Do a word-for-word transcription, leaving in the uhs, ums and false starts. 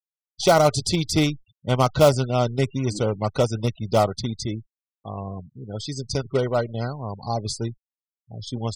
shout out to T T and my cousin uh, Nikki. It's her, my cousin Nikki's daughter T T. Um, you know, she's in tenth grade right now. Um, obviously, uh, she wants